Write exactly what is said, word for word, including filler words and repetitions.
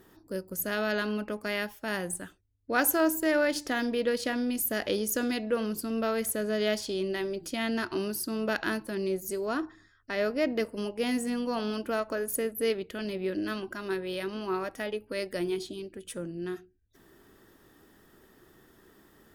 kwe kusaabala mmotoka ya Faaza. Wasooseewo ekitambiro kya mmisa ekisomeddwa omusumba w'essaza lya Kirinda Mityana omusumba Anthony Ziwa ayogedde ku mugenzi ng'omuntu akozesezza ebitone byonna Mukama bye yamuwa awatali kweganya kintu kyonna.